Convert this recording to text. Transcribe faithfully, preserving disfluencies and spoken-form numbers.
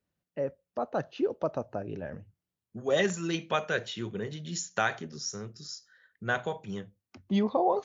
É Patati ou Patatá, Guilherme? Wesley Patati, o grande destaque do Santos na Copinha. E o Rauan